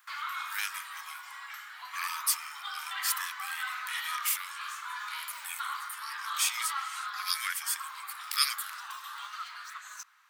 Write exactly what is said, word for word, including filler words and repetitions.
really, really need to like step in and be that show. Like, you know, she's like my wife is saying, I'm a girl.